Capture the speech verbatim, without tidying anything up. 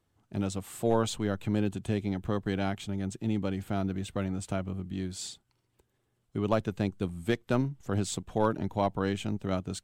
And as a force, we are committed to taking appropriate action against anybody found to be spreading this type of abuse. We would like to thank the victim for his support and cooperation throughout this